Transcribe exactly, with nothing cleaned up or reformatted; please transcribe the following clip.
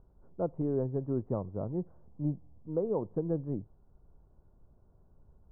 那其实人生就是这样子啊，你你没有真正自己